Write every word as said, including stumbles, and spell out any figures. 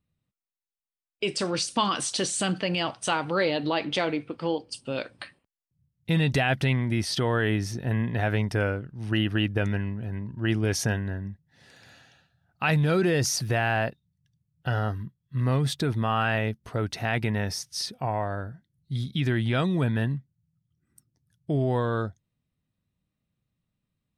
it's a response to something else I've read, like Jodi Picoult's book. In adapting these stories and having to reread them and, and re-listen, and I notice that um, most of my protagonists are y- either young women or